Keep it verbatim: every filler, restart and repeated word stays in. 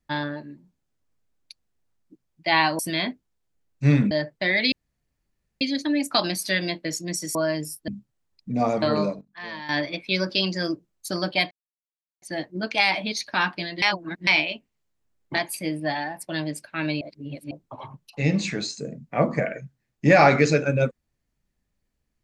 Um, that was Smith. Hmm. The thirties or something. It's called Mister and Missus was the, no, I've so, heard of that. Yeah. Uh, if you're looking to to look at to look at Hitchcock in a different way, that's his. Uh, that's one of his comedy ideas. Interesting. Okay. Yeah, I guess I, I never